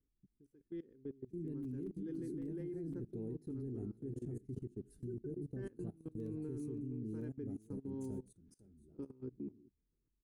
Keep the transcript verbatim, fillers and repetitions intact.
questa qui è bellissima. In der Nähe gibt es mehrere bedeutende landwirtschaftliche Betriebe und auch Kraftwerke sowie mehr Wasserentsalzungsanlagen.